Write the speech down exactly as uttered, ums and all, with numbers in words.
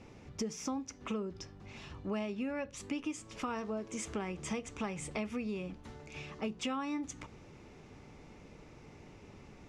de Saint-Cloud, where Europe's biggest firework display takes place every year. A giant